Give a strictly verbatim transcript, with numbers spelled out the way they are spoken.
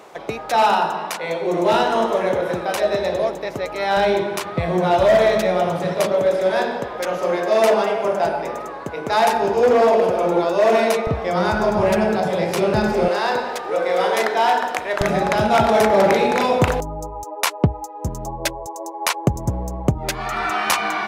Artistas eh, urbanos con representantes del deporte, sé que hay eh, jugadores de baloncesto profesional, pero sobre todo lo más importante, está el futuro, nuestros jugadores que van a componer nuestra selección nacional, los que van a estar representando a Puerto Rico.